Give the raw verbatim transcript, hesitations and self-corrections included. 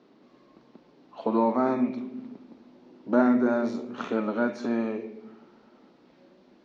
خداوند بعد از خلقت